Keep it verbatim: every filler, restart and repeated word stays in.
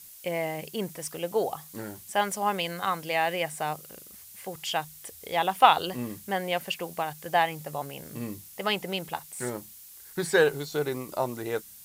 eh, inte skulle gå. Mm. Sen så har min andliga resa fortsatt i alla fall. Mm. Men jag förstod bara att det där inte var min, mm. det var inte min plats. Mm. Hur ser, hur ser din andlighet